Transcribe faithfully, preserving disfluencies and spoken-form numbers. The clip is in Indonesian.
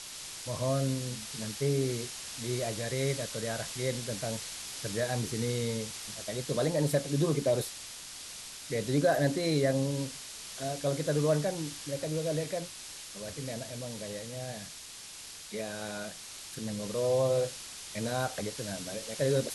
Mohon nanti diajarin atau diarahin tentang kerjaan di sini. Nah, kayak gitu. Paling kan inisiatif dulu kita harus. Ya itu juga nanti yang eh, kalau kita duluan kan mereka juga kan lihat kan bahwa ini anak emang kayaknya ya senang ngobrol, enak kayak gitu. Nah, mereka juga